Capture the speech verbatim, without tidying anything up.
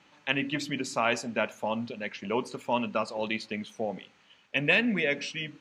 and it gives me the size in that font and actually loads the font and does all these things for me. And then we actually